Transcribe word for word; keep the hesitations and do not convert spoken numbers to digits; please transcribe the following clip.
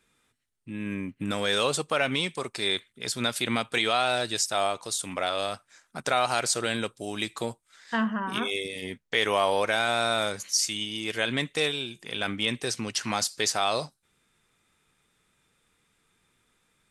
Mm, novedoso para mí porque es una firma privada, yo estaba acostumbrado a, a trabajar solo en lo público, Ajá. eh, pero ahora sí, realmente el, el ambiente es mucho más pesado.